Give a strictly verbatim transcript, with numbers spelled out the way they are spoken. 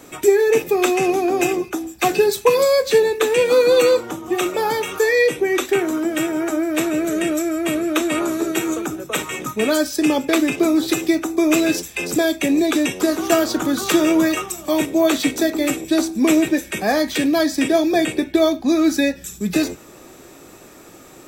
Beautiful, I just want you to know you're my favorite girl. When I see my baby boo, she get foolish, smack a nigga, just try to pursue it. Oh boy, she take it, just move it. I act you nicely, don't make the dog lose it. We just